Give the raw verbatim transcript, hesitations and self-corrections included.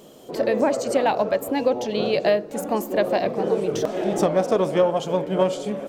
Właściciela obecnego, czyli Tyską Strefę Ekonomiczną. I co, miasto rozwiało Wasze wątpliwości?